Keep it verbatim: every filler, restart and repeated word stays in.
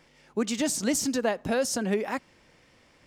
Would you just listen to that person who